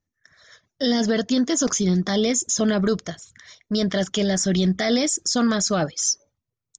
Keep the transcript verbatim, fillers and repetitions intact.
Las vertientes occidentales son abruptas, mientras que las orientales son más suaves.